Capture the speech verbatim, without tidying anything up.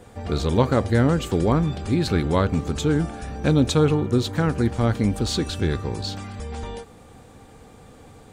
There's a lock-up garage for one, easily widened for two, and in total there's currently parking for six vehicles.